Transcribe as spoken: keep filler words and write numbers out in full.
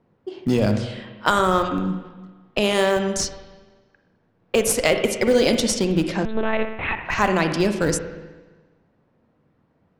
Yeah. Um, and it's it's really interesting because when I had an idea for a